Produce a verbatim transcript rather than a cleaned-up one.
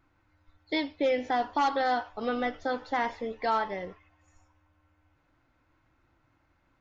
Lupins are popular ornamental plants in gardens.